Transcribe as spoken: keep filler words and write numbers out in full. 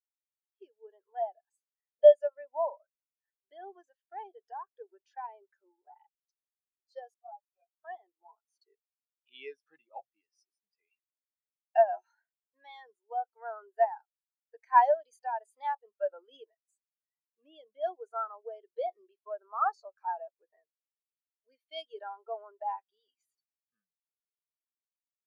He wouldn't let us. There's a reward. Bill was afraid a doctor would try and collect, just like your friend wants to. He is pretty obvious, isn't he? Oh, man's luck runs out. The coyote started snapping for the leavings. Me and Bill was on our way to Benton before the marshal caught up with him. We figured on going back east.